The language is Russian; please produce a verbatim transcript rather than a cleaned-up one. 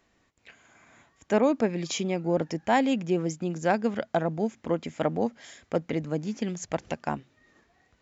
второй по величине город италии где возник заговор рабов против рабов под предводителем спартака